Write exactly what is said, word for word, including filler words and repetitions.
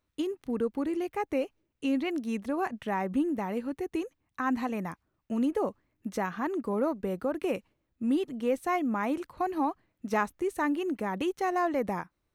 ᱤᱧ ᱯᱩᱨᱟᱹᱯᱩᱨᱤ ᱞᱮᱠᱟᱛᱮ ᱤᱧᱨᱮᱱ ᱜᱤᱫᱽᱨᱟᱹᱣᱟᱜ ᱰᱨᱟᱭᱵᱷᱤᱝ ᱫᱟᱲᱮ ᱦᱚᱛᱮᱛᱮᱧ ᱟᱸᱫᱷᱟ ᱞᱮᱱᱟ ᱾ ᱩᱱᱤ ᱫᱚ ᱡᱟᱦᱟᱱ ᱜᱚᱲᱚ ᱵᱮᱜᱚᱨ ᱜᱮ ᱢᱤᱫ ᱜᱮᱥᱟᱭ ᱢᱟᱭᱤᱞ ᱠᱷᱚᱱ ᱦᱚᱸ ᱡᱟᱹᱥᱛᱤ ᱥᱟᱺᱜᱤᱧ ᱜᱟᱹᱰᱤᱭ ᱪᱟᱞᱟᱣ ᱞᱮᱫᱟ ᱾